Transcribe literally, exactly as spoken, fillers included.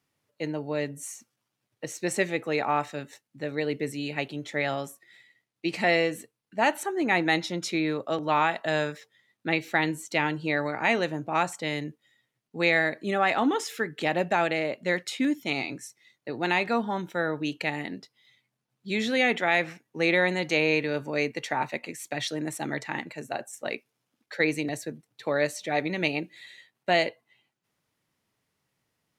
in the woods, specifically off of the really busy hiking trails, because that's something I mentioned to a lot of my friends down here where I live in Boston, where, you know, I almost forget about it. There are two things that when I go home for a weekend, usually I drive later in the day to avoid the traffic, especially in the summertime, because that's like craziness with tourists driving to Maine. But